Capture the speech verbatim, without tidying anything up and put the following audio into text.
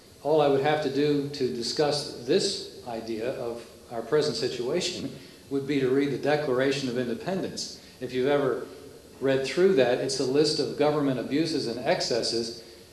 All I would have to do to discuss this idea of our present situation would be to read the Declaration of Independence. If you've ever read through that, it's a list of government abuses and excesses